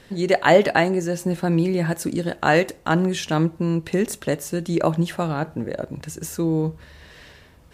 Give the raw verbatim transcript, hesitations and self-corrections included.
Jede alteingesessene Familie hat so ihre alt angestammten Pilzplätze, die auch nicht verraten werden. Das ist so,